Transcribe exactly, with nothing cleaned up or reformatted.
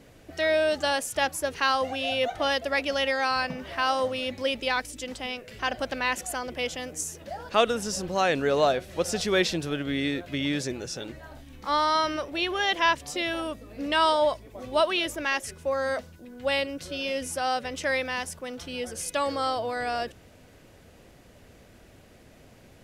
Through the steps of how we put the regulator on, how we bleed the oxygen tank, how to put the masks on the patients. How does this apply in real life? What situations would we be using this in? Um, we would have to know what we use the mask for, when to use a Venturi mask, when to use a stoma or a